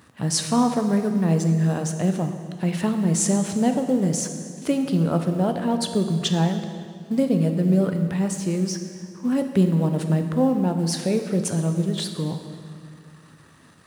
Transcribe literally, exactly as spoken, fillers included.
As far from recognizing her as ever, I found myself nevertheless thinking of a not outspoken child living at the mill in past years, who had been one of my poor mother's favorites at our village school.